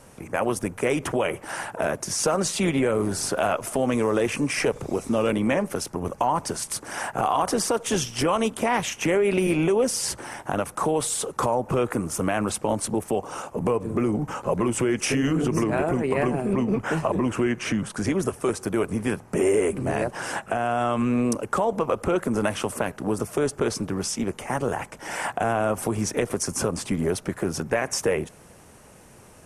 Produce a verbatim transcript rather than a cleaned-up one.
That was the gateway uh, to Sun Studios uh, forming a relationship with not only Memphis, but with artists. Uh, artists such as Johnny Cash, Jerry Lee Lewis, and of course, Carl Perkins, the man responsible for a blue, a blue suede shoes, a blue, oh, blue, yeah. a blue, blue, a blue suede shoes, because he was the first to do it, and he did it big, man. Yep. Um, Carl Perkins, in actual fact, was the first person to receive a Cadillac uh, for his efforts at Sun Studios, because at that stage,